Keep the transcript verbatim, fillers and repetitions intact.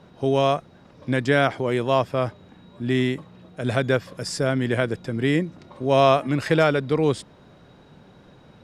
هو نجاح وإضافة للهدف السامي لهذا التمرين، ومن خلال الدروس